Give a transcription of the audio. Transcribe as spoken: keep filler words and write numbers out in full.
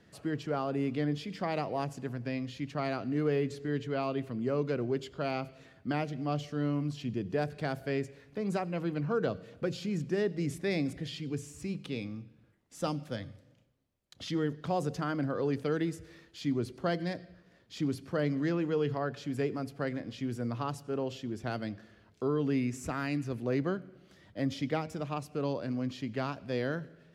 spirituality again, and she tried out lots of different things. She tried out New Age spirituality, from yoga to witchcraft, magic mushrooms. She did death cafes, things I've never even heard of. But she did these things because she was seeking something. She recalls a time in her early thirties. She was pregnant. She was praying really, really hard. She was eight months pregnant, and she was in the hospital. She was having early signs of labor. And she got to the hospital, and when she got there,